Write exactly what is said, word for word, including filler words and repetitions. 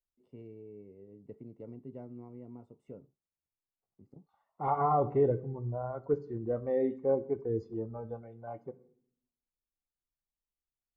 que definitivamente ya no había más opción. ¿Listo? Ah, ok, era como una cuestión ya médica que te decían, no, ya no hay nada que...